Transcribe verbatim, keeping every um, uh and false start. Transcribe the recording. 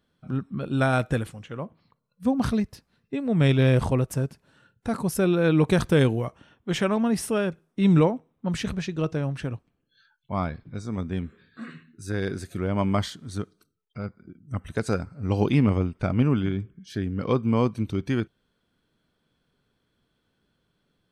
לטלפון שלו, והוא מחליט. אם הוא מייל יכול לצאת, טק עושה, לוקח את האירוע, ושלום על ישראל. אם לא, ממשיך בשגרת היום שלו. וואי, איזה מדהים. זה, זה כאילו היה ממש, זה, האפליקציה לא רואים, אבל תאמינו לי שהיא מאוד מאוד אינטואיטיבית.